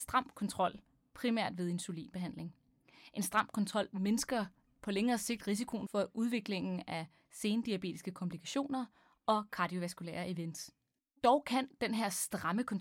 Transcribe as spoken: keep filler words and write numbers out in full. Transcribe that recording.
stram kontrol, primært ved insulinbehandling. En stram kontrol mindsker på længere sigt risikoen for udviklingen af sendiabetiske komplikationer og kardiovaskulære events. Dog kan den her stramme